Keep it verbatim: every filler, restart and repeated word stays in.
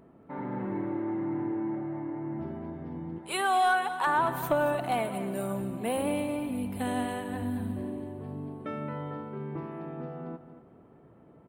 You're Alpha and Omega.